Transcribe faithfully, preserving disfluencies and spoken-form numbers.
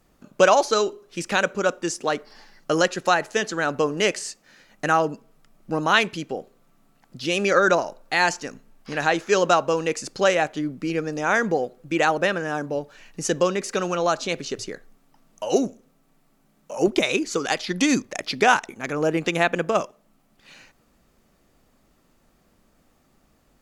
But also, he's kind of put up this like electrified fence around Bo Nix. And I'll remind people, Jamie Erdahl asked him, you know, how you feel about Bo Nix's play after you beat him in the Iron Bowl, beat Alabama in the Iron Bowl. And he said, Bo Nix is going to win a lot of championships here. Oh, okay. So that's your dude. That's your guy. You're not going to let anything happen to Bo.